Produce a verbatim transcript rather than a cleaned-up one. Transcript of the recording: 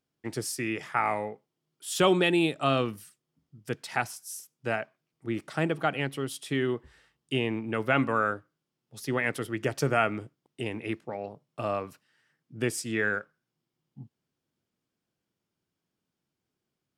to see how so many of the tests that we kind of got answers to in November, we'll see what answers we get to them in April of this year.